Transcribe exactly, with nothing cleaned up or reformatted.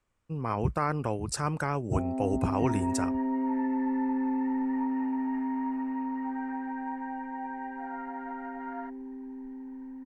牡丹路參加緩步跑練習